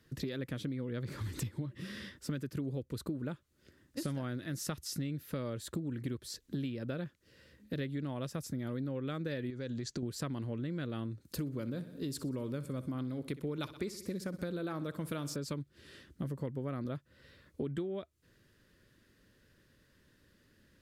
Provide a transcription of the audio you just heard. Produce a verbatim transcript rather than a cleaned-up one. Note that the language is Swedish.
tre eller kanske mer år, jag kommer inte ihåg, som heter Tro, hopp och skola. Just som det. var en, en satsning för skolgruppsledare. Regionala satsningar, och i Norrland är det ju väldigt stor sammanhållning mellan troende i skolåldern, för att man åker på lappis till exempel eller andra konferenser som man får koll på varandra. Och då